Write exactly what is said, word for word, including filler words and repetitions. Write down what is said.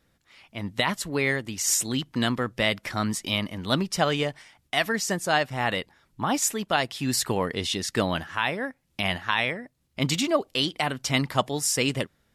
And that's where the Sleep Number bed comes in. And let me tell you, ever since I've had it, my Sleep I Q score is just going higher and higher. And did you know eight out of ten couples say that